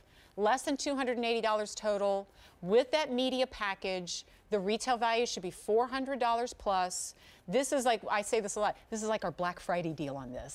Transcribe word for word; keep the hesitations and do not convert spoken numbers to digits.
less than two hundred eighty dollars total. With that media package, the retail value should be four hundred dollars plus. This is like, I say this a lot, this is like our Black Friday deal on this.